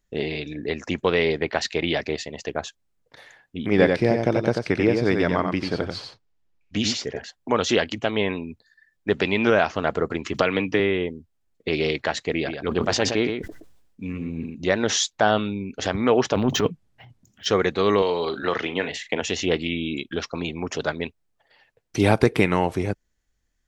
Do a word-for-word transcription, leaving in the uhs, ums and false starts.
el, el tipo de, de casquería que es en este caso. Y, Mira que acá la casquería se le llaman vísceras. Vísceras. Bueno, sí, aquí también, dependiendo de la zona, pero principalmente eh, casquería. Lo que pasa es que mmm, ya no es tan... O sea, a mí me gusta mucho, sobre todo lo, los riñones, que no sé si allí los comí mucho también. Fíjate que no, fíjate.